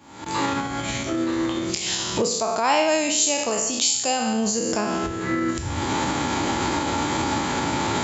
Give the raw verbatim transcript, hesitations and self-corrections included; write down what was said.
успокаивающая классическая музыка